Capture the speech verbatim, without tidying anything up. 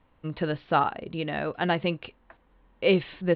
to the side, you know, and I think if the